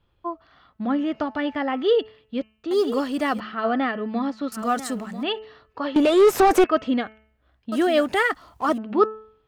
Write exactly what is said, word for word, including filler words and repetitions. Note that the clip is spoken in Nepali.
मैले तपाईँका लागि यति गहिरा भावनाहरू महसुस गर्छु भन्ने कहिल्यै सोचेको थिइनँ। यो एउटा अद्भुत